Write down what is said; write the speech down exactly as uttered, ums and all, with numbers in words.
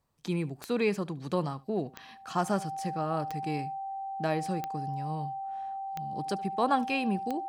느낌이 목소리에서도 묻어나고 가사 자체가 되게 날 서 있거든요. 어, 어차피 뻔한 게임이고